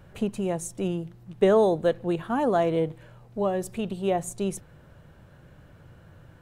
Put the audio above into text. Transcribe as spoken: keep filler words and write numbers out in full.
P T S D bill that we highlighted was P T S D